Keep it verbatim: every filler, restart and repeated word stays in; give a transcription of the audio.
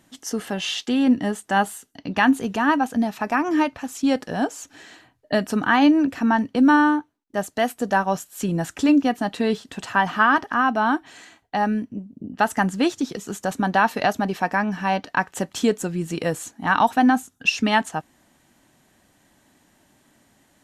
zu verstehen ist, dass ganz egal, was in der Vergangenheit passiert ist, äh, zum einen kann man immer das Beste daraus ziehen. Das klingt jetzt natürlich total hart, aber ähm, was ganz wichtig ist, ist, dass man dafür erstmal die Vergangenheit akzeptiert, so wie sie ist. Ja, auch wenn das schmerzhaft ist.